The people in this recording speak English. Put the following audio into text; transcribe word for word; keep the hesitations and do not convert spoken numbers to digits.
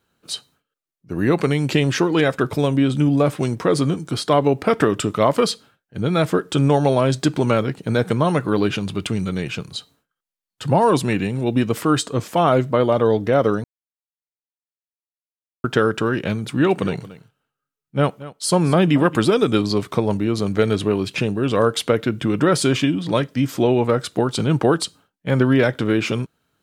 The reopening came shortly after Colombia's new left-wing president, Gustavo Petro, took office in an effort to normalize diplomatic and economic relations between the nations. Tomorrow's meeting will be the first of five bilateral gatherings for territory and its reopening. Now, some ninety representatives of Colombia's and Venezuela's chambers are expected to address issues like the flow of exports and imports and the reactivation